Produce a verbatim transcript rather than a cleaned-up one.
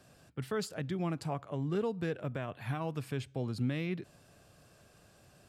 But first, I do want to talk a little bit about how the fishbowl is made.